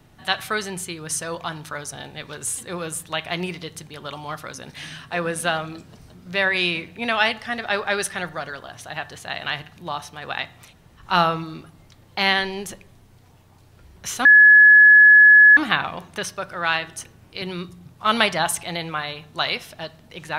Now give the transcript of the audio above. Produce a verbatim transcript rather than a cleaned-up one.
That frozen sea was so unfrozen. It was, it was like I needed it to be a little more frozen. I was um, very, you know, I had kind of, I, I was kind of rudderless, I have to say, and I had lost my way. Um, and some, somehow this book arrived in, on my desk and in my life at exactly